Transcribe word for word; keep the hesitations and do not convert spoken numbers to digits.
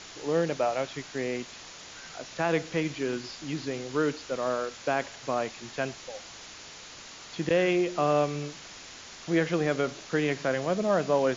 learn about how to create uh, static pages using roots that are backed by Contentful. Today, um, we actually have a pretty exciting webinar, as always.